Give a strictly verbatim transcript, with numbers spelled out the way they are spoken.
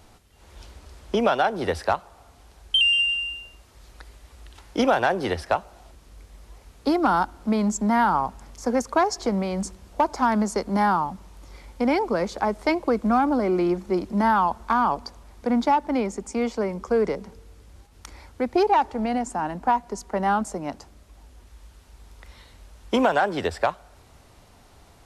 今何時ですか？今何時ですか? Ima means now, so his question means, what time is it now? In English, I think we'd normally leave the now out, but in Japanese it's usually included. Repeat after Minasan and practice pronouncing it. 今何時ですか?